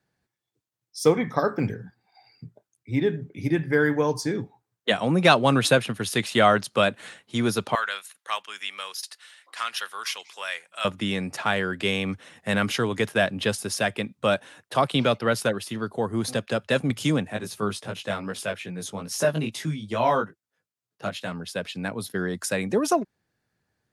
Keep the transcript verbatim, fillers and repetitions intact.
So did Carpenter. He did he did very well too. Yeah, only got one reception for six yards, but he was a part of probably the most controversial play of the entire game, and I'm sure we'll get to that in just a second. But talking about the rest of that receiver core who stepped up, Devin McEwen had his first touchdown reception. This one, a seventy-two yard touchdown reception. That was very exciting. There was a